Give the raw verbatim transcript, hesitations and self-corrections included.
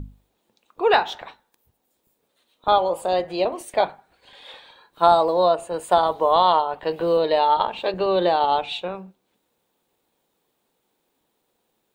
Гуляшка. Голосая девушка. Голосая собака. Гуляша, гуляша.